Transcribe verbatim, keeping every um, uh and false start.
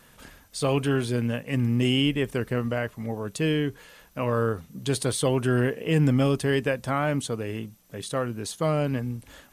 soldiers in the in need if they're coming back from World War Two, or just a soldier in the military at that time. So they, they started this fund, and